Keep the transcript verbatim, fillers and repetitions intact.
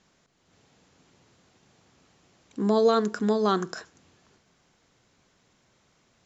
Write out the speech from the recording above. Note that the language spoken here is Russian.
моланг моланг